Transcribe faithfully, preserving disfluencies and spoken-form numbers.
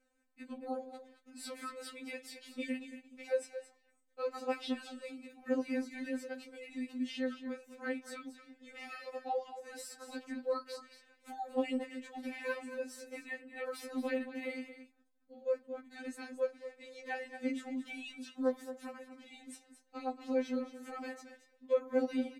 in the world, so long as we get to community, because a collection is something really as good as a community that can be shared with, right? So you have all of this collective works for one individual to have this, and it never feels like a day. What, what good is that? What, maybe that individual gains growth from it, gains uh, pleasure from it, but really